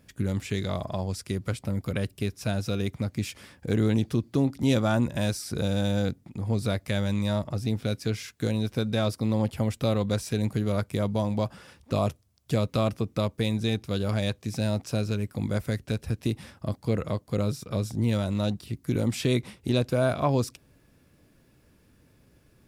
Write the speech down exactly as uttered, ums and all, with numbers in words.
különbség ahhoz képest, amikor egy-két százaléknak is örülni tudtunk. Nyilván ez e, hozzá kell venni az inflációs környezetet, de azt gondolom, hogy ha most arról beszélünk, hogy valaki a bankba tart, tartotta a pénzét, vagy a helyett tizenhat százalékon befektetheti, akkor, akkor az, az nyilván nagy különbség, illetve ahhoz